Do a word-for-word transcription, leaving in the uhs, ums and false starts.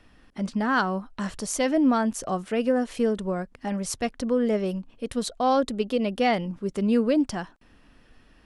And now, after seven months of regular field work and respectable living, it was all to begin again with the new winter.